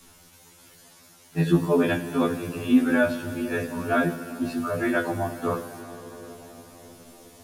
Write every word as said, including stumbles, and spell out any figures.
De su joven actor equilibra su vida escolar y su carrera como actor.